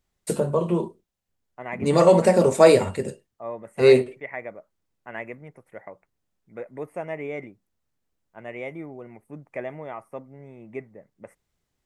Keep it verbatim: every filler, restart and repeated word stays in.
بس كان برضو انا عاجبني نيمار اول ما فيه. كان رفيع كده. اه بس انا عاجبني ايه. فيه حاجه بقى. انا عاجبني تصريحاته. ب- بص انا ريالي. انا ريالي والمفروض كلامه يعصبني جدا، بس